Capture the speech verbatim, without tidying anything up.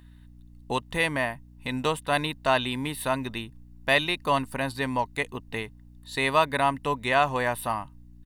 ਉੱਥੇ ਮੈਂ ਹਿੰਦੋਸਤਾਨੀ ਤਾਲੀਮੀ ਸੰਘ ਦੀ ਪਹਿਲੀ ਕਾਨਫਰੰਸ ਦੇ ਮੌਕੇ ਉੱਤੇ ਸੇਵਾਗਰਾਮ ਤੋਂ ਗਿਆ ਹੋਇਆ ਸਾਂ.